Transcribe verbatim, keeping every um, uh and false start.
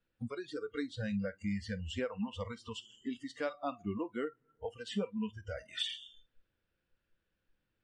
En conferencia de prensa en la que se anunciaron los arrestos, el fiscal Andrew Luger ofreció algunos detalles.